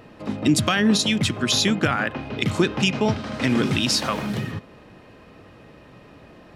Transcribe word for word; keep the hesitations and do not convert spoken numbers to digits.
inspires you to pursue God, equip people, and release hope.